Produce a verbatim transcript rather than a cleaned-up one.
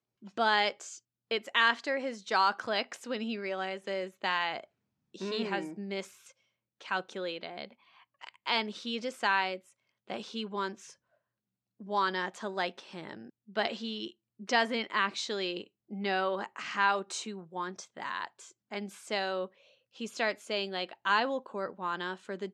but it's after his jaw clicks when he realizes that he mm. has miscalculated. And he decides that he wants Wanna to like him, but he doesn't actually know how to want that. And so he starts saying, like, I will court Wanna for the